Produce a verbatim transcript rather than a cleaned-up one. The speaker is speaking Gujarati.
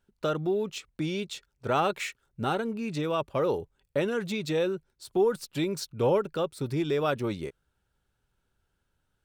તરબૂચ, પીચ, દ્રાક્ષ, નારંગી જેવા ફળો, એનર્જી જેલ, સ્પોર્ટ્સ ડ્રીક્સ દોઢ કપ સુધી લેવા જોઈએ.